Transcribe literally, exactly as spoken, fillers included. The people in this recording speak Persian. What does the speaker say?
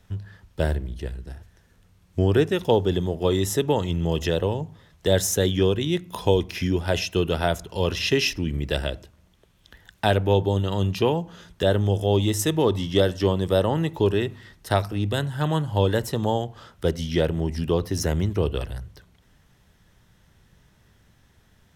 برمیگردد. مورد قابل مقایسه با این ماجرا در سیاره کاکیو هشتاد و هفت آر شش روی می‌دهد. اربابان آنجا در مقایسه با دیگر جانوران کره تقریباً همان حالت ما و دیگر موجودات زمین را دارند.